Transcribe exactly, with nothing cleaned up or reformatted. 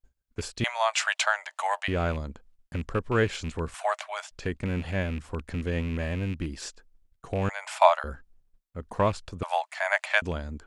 The steam launch returned to Gourbi Island, and preparations were forthwith taken in hand for conveying man and beast, corn and fodder, across to the volcanic headland